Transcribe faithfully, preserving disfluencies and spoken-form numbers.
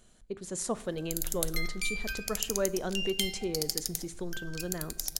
It was a softening employment, and she had to brush away the unbidden tears as Missus Thornton was announced.